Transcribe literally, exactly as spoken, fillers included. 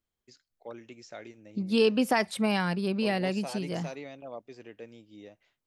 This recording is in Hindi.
इस क्वालिटी की साड़ी नहीं ये मिली। भी सच में यार, ये भी और वो अलग ही सारी चीज की है। सारी मैंने वापस रिटर्न ही की है।